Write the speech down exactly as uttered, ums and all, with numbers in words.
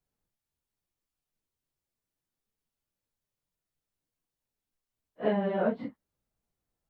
Eee, açık